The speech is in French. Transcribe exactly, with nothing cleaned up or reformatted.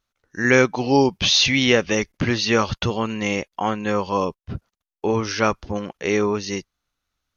Le groupe suit avec plusieurs tournées en Europe, au Japon et aux États-Unis.